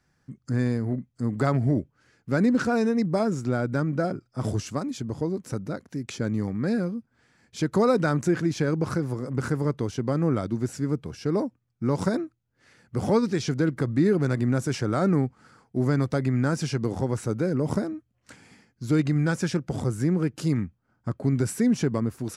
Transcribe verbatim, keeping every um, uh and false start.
הוא, הוא גם הוא. ואני בכלל אינני בז לאדם דל. החושבני שבכל זאת צדקתי כשאני אומר שכל אדם צריך להישאר בחבר... בחברתו שבה נולד ובסביבתו שלו. לא כן? בכל זאת יש הבדל כביר בין הגימנסיה שלנו ובין אותה גימנסיה שברחוב השדה, לא כן? זוהי גימנסיה של פוחזים ריקים. הקונדסים שבה מפורסמים